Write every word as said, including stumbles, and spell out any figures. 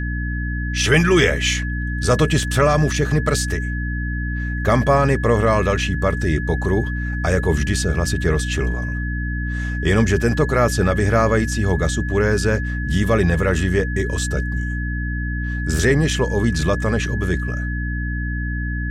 Švindluješ, za to ti zpřelámu všechny prsty. Campani prohrál další partii pokru a jako vždy se hlasitě rozčiloval. Jenomže tentokrát se na vyhrávajícího Gasupurese dívali nevraživě i ostatní. Zřejmě šlo o víc zlata než obvykle.